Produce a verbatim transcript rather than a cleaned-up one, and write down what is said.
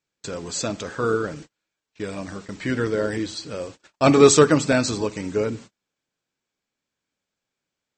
uh, was sent to her, and she had it on her computer there. He's, uh, under the circumstances, looking good.